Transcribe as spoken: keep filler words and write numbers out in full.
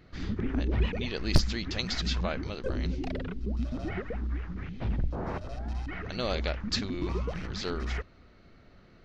I need at least three tanks to survive Mother Brain. I know I got two in reserve.